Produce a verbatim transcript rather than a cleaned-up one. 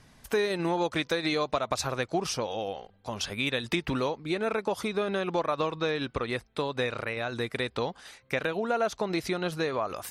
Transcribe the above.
Este nuevo criterio para pasar de curso o conseguir el título viene recogido en el borrador del proyecto de Real Decreto que regula las condiciones de evaluación